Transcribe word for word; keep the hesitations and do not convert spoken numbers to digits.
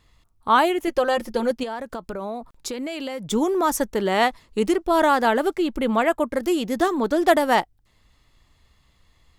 ஆயிரத்து தொள்ளாயிரத்து தொண்ணூத்தி ஆறுக்கு அப்புறம் சென்னைல ஜூன் மாசத்துல எதிர்பாராத அளவுக்கு இப்படி மழை கொட்டுறது இதுதான் முதல் தடவ.